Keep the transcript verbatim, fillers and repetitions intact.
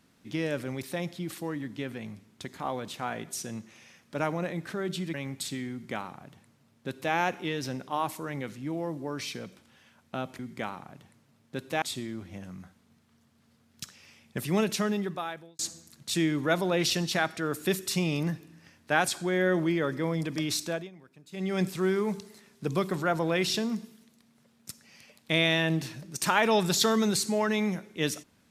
give, and we thank you for your giving to College Heights. And but I want to encourage you to bring to God, that that is an offering of your worship up to God, that that to him. If you want to turn in your Bibles to Revelation chapter fifteen, that's where we are going to be studying. We're continuing through the book of Revelation. And the title of the sermon this morning is